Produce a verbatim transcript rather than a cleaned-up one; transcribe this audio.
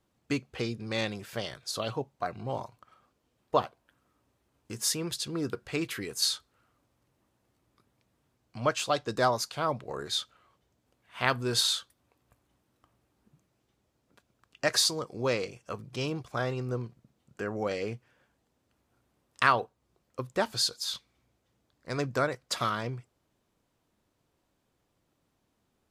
big Peyton Manning fan, so I hope I'm wrong. But it seems to me the Patriots, much like the Dallas Cowboys, have this excellent way of game planning them their way out of deficits. And they've done it time